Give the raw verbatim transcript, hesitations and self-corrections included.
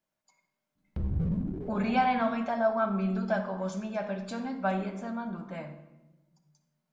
Urriaren hogeita lauan bildutako bost mila pertsonek baietza eman dute.